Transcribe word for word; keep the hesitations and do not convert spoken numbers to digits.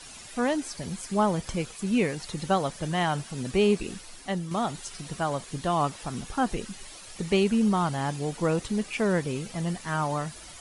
For instance, while it takes years to develop the man from the baby, and months to develop the dog from the puppy, the baby monad will grow to maturity in an hour.